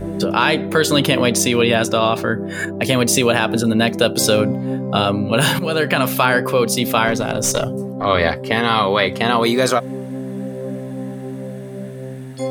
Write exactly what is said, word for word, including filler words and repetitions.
So I personally can't wait to see what he has to offer. I can't wait to see what happens in the next episode, um, what, what other kind of fire quotes he fires at us. So. Oh, yeah. Cannot wait. Cannot wait. You guys are...